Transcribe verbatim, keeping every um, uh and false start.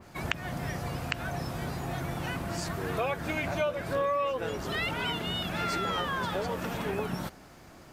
Talk to each other, girls.